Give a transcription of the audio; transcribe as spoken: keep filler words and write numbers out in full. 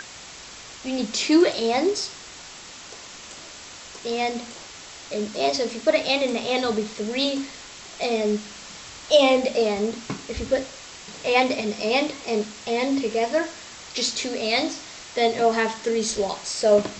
you need two ands and an and. So if you put an and and an and, it'll be three and and and. If you put and and and and and together, just two ands, then it'll have three slots. So